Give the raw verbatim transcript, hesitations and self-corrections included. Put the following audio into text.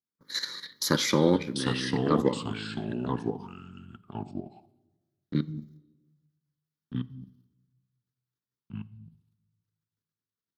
Ça change, Ça mais à change, voir. ça change, à voir. mais à voir. Mmh. Mmh. Mmh.